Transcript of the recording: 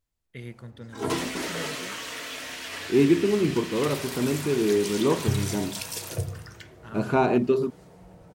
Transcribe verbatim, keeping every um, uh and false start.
Eh, ¿con tu negocio a qué se me refiere? Eh, yo tengo una importadora justamente de relojes, digamos. Ah, Ajá, entonces